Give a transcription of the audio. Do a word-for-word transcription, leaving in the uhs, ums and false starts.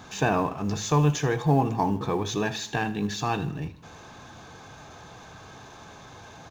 fell, and the solitary horn honker was left standing silently.